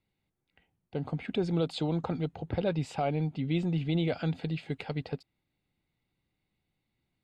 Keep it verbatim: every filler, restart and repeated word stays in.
Dank Computersimulationen konnten wir Propeller designen, die wesentlich weniger anfällig für Kavitation sind.